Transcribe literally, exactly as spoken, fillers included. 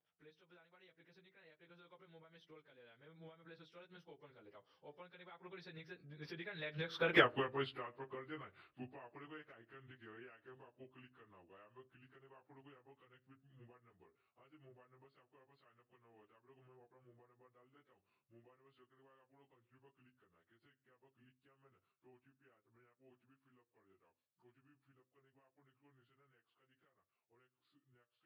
Play store पे जाने के बाद एप्लीकेशन दिख रहा है, एप्लीकेशन को अपने मोबाइल में इंस्टॉल कर लेना है। मैं मोबाइल में प्ले स्टोर स्टोरेज में इसको ओपन कर लेता हूं। ओपन करने के बाद आप लोगों को इसे नीचे दिखा नेक्स्ट करके आपको ऊपर स्टार्ट पर कर देना है। तो ऊपर आप लोगों को एक आइकन दिखेगा, ये आइकन पे आपको क्लिक करना होगा। यहाँ पे क्लिक करने के बाद आप लोगों को यहाँ पर कनेक्ट विद मोबाइल नंबर, आज मोबाइल नंबर से आपको यहाँ पर साइन अप करना होगा। आप लोगों को मैं अपना मोबाइल नंबर डाल देता हूँ। मोबाइल नंबर सेलेक्ट करने के बाद आप लोगों को कंटिन्यू पर क्लिक करना है। कैसे यहाँ पर क्लिक किया मैंने तो ओटीपी आया, तो मैं यहाँ पर ओटीपी फिल अप कर देता हूँ। ओटीपी फिल अप करने के बाद आपको नीचे ना नेक्स्ट का दिखा ना और नेक्स्ट